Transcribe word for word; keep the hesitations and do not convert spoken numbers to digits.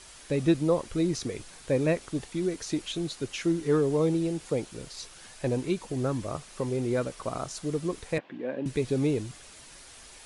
They did not please me. They lacked with few exceptions the true Erewhonian frankness, and an equal number from any other class would have looked happier and better men.